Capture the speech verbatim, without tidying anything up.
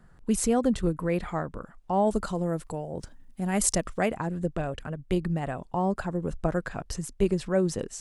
We sailed into a great harbor, all the color of gold, and I stepped right out of the boat on a big meadow, all covered with buttercups as big as roses.